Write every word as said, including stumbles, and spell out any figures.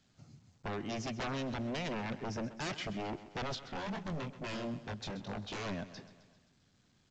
For easygoing demeanor is an attribute that has created the nickname the Gentle Giant.